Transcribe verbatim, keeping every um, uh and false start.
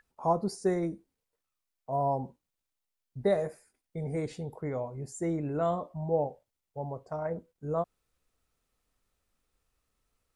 how to say um, death in Haitian Creole. You say la mort. One more time. La